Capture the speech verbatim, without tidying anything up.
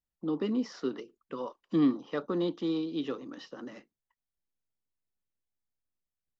延べ日数でいくと、うん、ひゃくにち以上いましたね。